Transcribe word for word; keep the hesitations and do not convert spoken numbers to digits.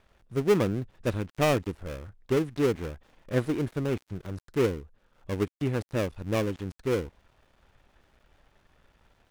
The woman that had charge of her gave Deirdre every information and skill of which she herself had knowledge and skill.